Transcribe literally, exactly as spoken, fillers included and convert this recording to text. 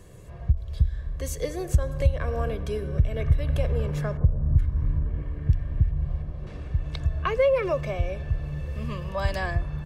This isn't something I want to do, and it could get me in trouble. I think I'm okay. Mm-hmm, why not?